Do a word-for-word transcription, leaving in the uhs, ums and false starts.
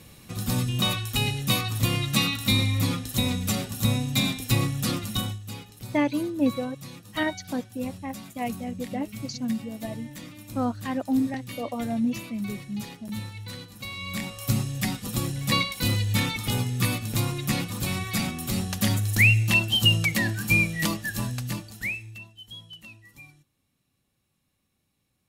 در این مداد پنج خاصیت هست که اگر به دستشان بیاوری تا آخر عمرت با آرامش زندگی می‌کنی.